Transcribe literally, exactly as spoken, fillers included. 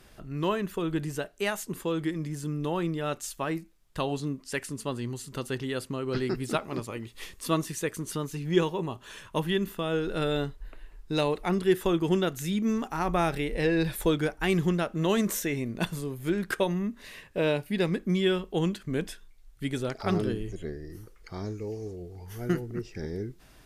neuen Folge, dieser ersten Folge in diesem neuen Jahr zweitausendsechsundzwanzig. Ich musste tatsächlich erstmal überlegen, wie sagt man das eigentlich? zwanzig sechsundzwanzig, wie auch immer. Auf jeden Fall äh, laut André Folge hundertsieben, aber reell Folge hundertneunzehn. Also willkommen äh, wieder mit mir und mit, wie gesagt, André. André. Hallo, hallo Michael.